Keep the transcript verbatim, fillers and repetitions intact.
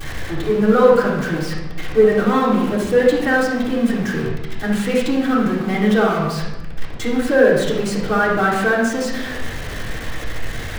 and in the Low Countries, with an army of thirty thousand infantry and fifteen hundred men-at-arms, two-thirds to be supplied by Francis